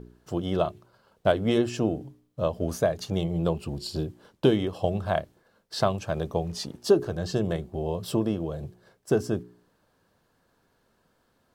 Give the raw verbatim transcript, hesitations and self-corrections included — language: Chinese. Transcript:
服伊朗来约束呃胡塞青年运动组织对于红海商船的攻击，这可能是美国苏利文这次